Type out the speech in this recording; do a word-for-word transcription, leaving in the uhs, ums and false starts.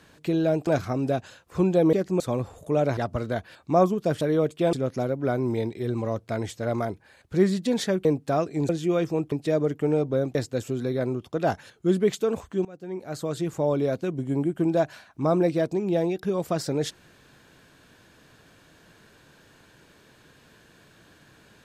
vakillantilar hamda fundament inson huquqlari gapirdi. Mavzu tafsirlayotgan tafsilotlari bilan men Elmurod tanishtiraman. Prezident Shavkat Mirziyoyev o'n sentyabr kuni B M T Sda so'zlagan nutqida O'zbekiston hukumatining asosiy faoliyati bugungi kunda mamlakatning yangi qiyofasini